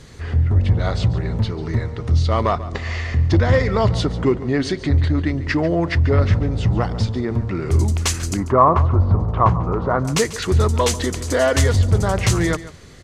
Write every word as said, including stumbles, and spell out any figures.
Richard Asprey until the end of the summer. Today, lots of good music, including George Gershwin's Rhapsody in Blue. We dance with some tumblers and mix with a multifarious menagerie of